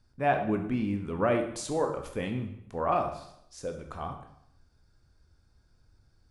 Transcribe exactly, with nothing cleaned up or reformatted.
"That would be the right sort of thing for us," said the Cock.